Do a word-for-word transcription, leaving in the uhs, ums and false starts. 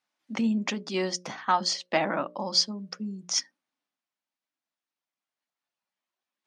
The introduced house sparrow also breeds.